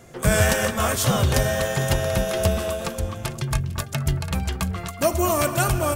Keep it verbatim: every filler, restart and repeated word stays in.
ẹ má ṣọ̀lẹ. gbogbo ọ̀dọ́ mọ̀.